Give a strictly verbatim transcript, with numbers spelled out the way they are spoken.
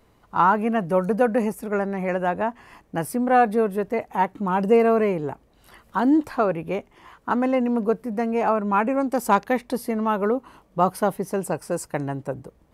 ಆಗಿನ ದೊಡ್ಡ ದೊಡ್ಡ ಹೆಸರುಗಳನ್ನು ಹೇಳಿದಾಗ ನರಸಿಂಹರಾಜ್ ಅವ್ರ ಜೊತೆ ಆ್ಯಕ್ಟ್ ಮಾಡದೇ ಇರೋರೇ ಇಲ್ಲ ಅಂಥವರಿಗೆ. ಆಮೇಲೆ ನಿಮಗೆ ಗೊತ್ತಿದ್ದಂಗೆ ಅವ್ರು ಮಾಡಿರೋಂಥ ಸಾಕಷ್ಟು ಸಿನಿಮಾಗಳು ಬಾಕ್ಸ್ ಆಫೀಸಲ್ಲಿ ಸಕ್ಸಸ್ ಕಂಡಂಥದ್ದು.